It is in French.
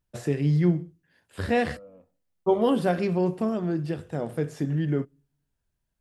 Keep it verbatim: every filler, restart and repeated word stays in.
C'est Ryu. Frère, comment j'arrive autant à me dire, Tain, en fait, c'est lui le.